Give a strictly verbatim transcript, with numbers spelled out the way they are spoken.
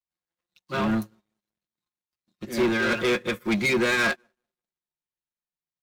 Well, it's yeah, either, yeah. if, if we do that,